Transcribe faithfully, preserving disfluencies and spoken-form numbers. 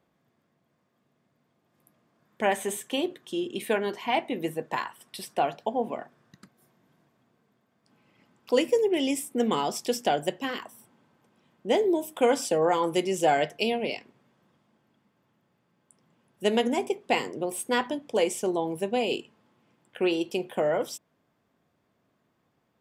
Press Escape key if you're not happy with the path to start over. Click and release the mouse to start the path. Then move cursor around the desired area. The magnetic pen will snap in place along the way, creating curves